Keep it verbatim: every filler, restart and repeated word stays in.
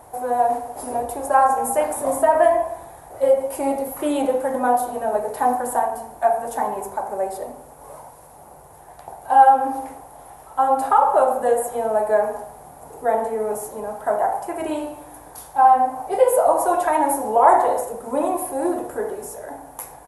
Uh, you know, two thousand six and seven, it could feed pretty much, you know, like a ten percent of the Chinese population. Um, on top of this, you know, like a grandiose, you know, productivity, um, it is also China's largest green food producer.